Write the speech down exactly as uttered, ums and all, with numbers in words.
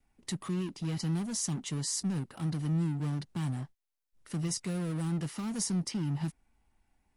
to create yet another sumptuous smoke under the New World banner. For this go-around the Fatherson team have